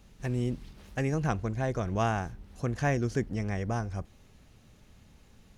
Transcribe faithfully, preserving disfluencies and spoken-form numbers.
อันนี้อันนี้ต้องถามคนไข้ก่อนว่าคนไข้รู้สึกยังไงบ้างครับ